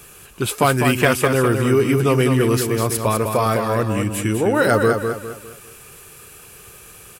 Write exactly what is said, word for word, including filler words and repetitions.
Just find Just the Dcast on there, review it, even though maybe you're listening on Spotify or on YouTube or wherever.